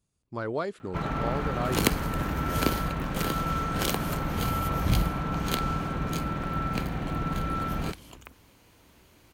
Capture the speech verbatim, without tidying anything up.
My wife knows all that I do.